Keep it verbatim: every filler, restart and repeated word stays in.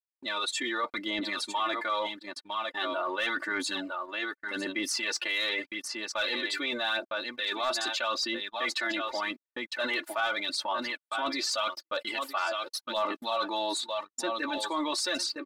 you know, those two Europa games you know, against Monaco, games against Monaco and uh, Leverkusen, and, uh, Leverkusen, and they beat C S K A. Beat C S K A. But in between that, but in they lost that, to Chelsea. They lost big turning Chelsea, point. Big turning then he hit point. five against Swansea. Swansea sucked, but he hit five. A lot of, lot of goals. A lot of, lot of they've goals. been scoring goals since. They've